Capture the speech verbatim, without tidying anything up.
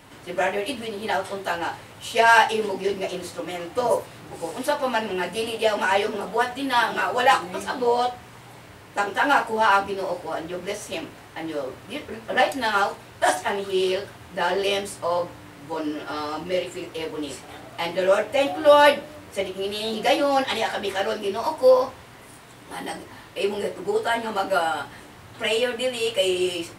Si Brother Edwin hinaut-unta nga siya imo gyud nga instrumento. Kung unsa pa man nga dili diya maayo nga buhat din na nga wala ko pasabot. Tangtanga kuha ang Ginoo ko and you bless him and you right now touch and heal the limbs of Bon uh, Merrifield Ebony. And the Lord, thank you Lord sa dikini gayon ani kami karon Ginoo ko nga nag imong tugutan nga mag uh, prayer dili kay